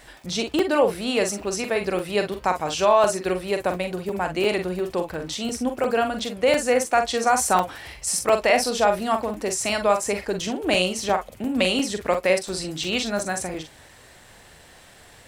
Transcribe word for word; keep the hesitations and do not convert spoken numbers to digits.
de hidrovias, inclusive a hidrovia do Tapajós, hidrovia também do Rio Madeira e do Rio Tocantins, no programa de desestatização. Esses protestos já vinham acontecendo há cerca de um mês, já um mês de protestos indígenas nessa região.